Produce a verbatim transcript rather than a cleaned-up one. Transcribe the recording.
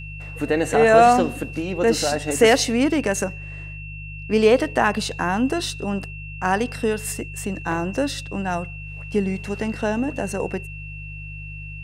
Von diesen Sachen, ja, was ist so für dich, was du sagst? Das ist sehr schwierig, also, weil jeder Tag ist anders und alle Kurse sind anders und auch die Leute, die dann kommen. Also, ob